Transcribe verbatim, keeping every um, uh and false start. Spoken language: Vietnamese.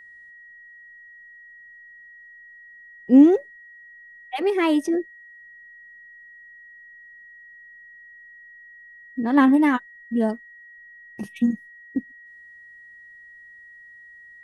Ừ, thế mới hay chứ. Nó làm thế nào được.